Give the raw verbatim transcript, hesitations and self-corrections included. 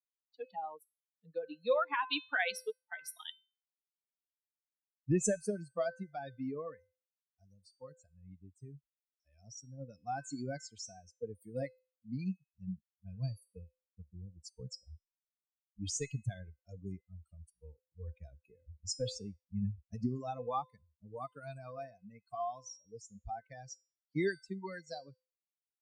hotels and go to your happy price with Priceline. This episode is brought to you by Vuori. I love sports. I know you do too. I also know that lots of you exercise, but if you're like me and my wife, the, the beloved sports guy, you're sick and tired of ugly, uncomfortable workout gear. Especially, you know, I do a lot of walking. I walk around L A. I make calls. I listen to podcasts. Here are two words that would